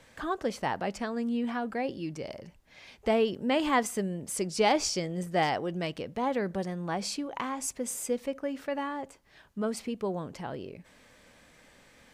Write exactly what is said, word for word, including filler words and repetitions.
accomplish that by telling you how great you did. They may have some suggestions that would make it better, but unless you ask specifically for that, most people won't tell you.